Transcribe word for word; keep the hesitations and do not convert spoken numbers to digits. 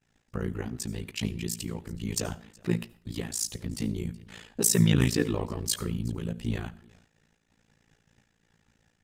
Program to make changes to your computer. Click Yes to continue. A simulated logon screen will appear.